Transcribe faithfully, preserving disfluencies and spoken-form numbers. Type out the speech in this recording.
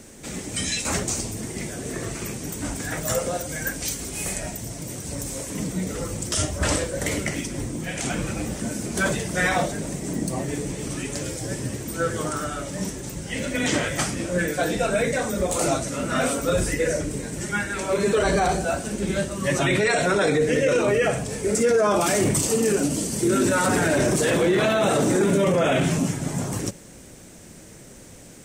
भाई